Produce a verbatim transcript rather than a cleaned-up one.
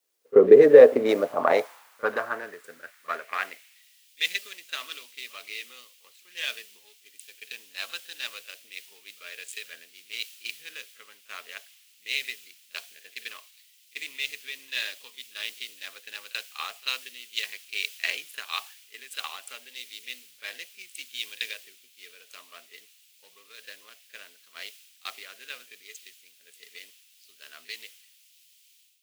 ප්‍රභේද ඇතිවීම තමයි ප්‍රධාන ලෙසම බලපාන්නේ. මේ හේතුව නිසාම ලෝකයේ වගේම ඕස්ට්‍රේලියාවෙත් බොහෝ පිරිසකට නැවත නැවතත් මේ කොවිඩ් වෛරසය වැළඳීමේ ඉහළ ප්‍රවණතාවයක් මේ වෙද්දී දක්නට තිබෙනවා. ඉතින් මේ හේතුවෙන් කොවිඩ් නයින්ටීන් නැවත නැවතත් ආසාදනය විය හැකි ඇයි සහ එලෙස ආසාදනය වීමෙන් වැළකී සිටීමට ගත යුතු පියවර සම්බන්ධයෙන් ඔබව දැනුවත් කරන්න තමයි අපි අද දවසේදී එස් බී එස් සිංහල සේවයෙන් සූදානම් වෙන්නේ.